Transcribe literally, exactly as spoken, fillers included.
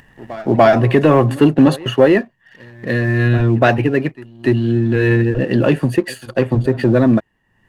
وبعد كده فضلت ماسكه شويه. آه، وبعد كده جبت ال- الايفون ستة. ايفون ستة ده لما